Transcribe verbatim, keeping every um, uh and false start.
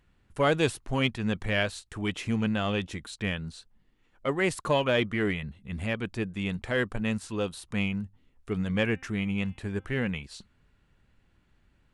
Farthest point in the past to which human knowledge extends, a race called Iberian inhabited the entire peninsula of Spain from the Mediterranean to the Pyrenees.